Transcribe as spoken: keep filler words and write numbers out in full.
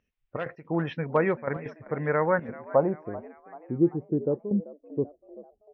Практика уличных боев армейских формирований и полиции свидетельствует о том, что